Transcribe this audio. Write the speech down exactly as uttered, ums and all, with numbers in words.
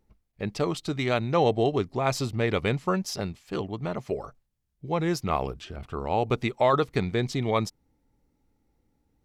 and toast to the unknowable with glasses made of inference and filled with metaphor. What is knowledge, after all, but the art of convincing one's